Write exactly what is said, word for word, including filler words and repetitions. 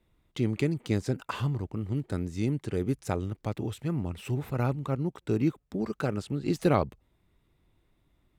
Team کین کینژن اہم رُکنن ہُند تنظیم ترٛٲوتھ ژلنہٕ پتہٕ اوس مےٚ منصوبہٕ فراہم کرنُک تٲریخ پورٕ کرنس منز اضطراب۔